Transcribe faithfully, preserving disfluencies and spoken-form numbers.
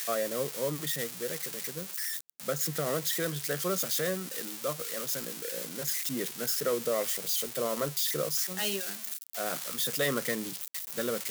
اه يعني هو هو مش هيجبرك كده كده، بس انت لو ما عملتش كده مش هتلاقي فرص، عشان الضغط يعني مثلا الناس كتير ناس كتير قوي بتدور على الفرص، فانت لو ما عملتش كده اصلا ايوه آه مش هتلاقي مكان ليك، ده اللي بتكلم